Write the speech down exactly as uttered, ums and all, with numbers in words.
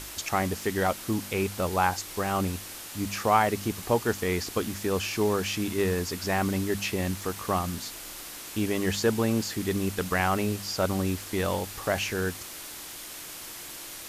trying to figure out who ate the last brownie. You try to keep a poker face, but you feel sure she is examining your chin for crumbs. Even your siblings who didn't eat the brownie suddenly feel pressured